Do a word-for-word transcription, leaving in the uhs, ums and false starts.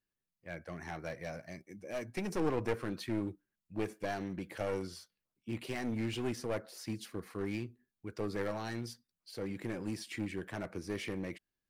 yeah, don't have that yet. And I think it's a little different too with them because you can usually select seats for free with those airlines. So you can at least choose your kind of position, make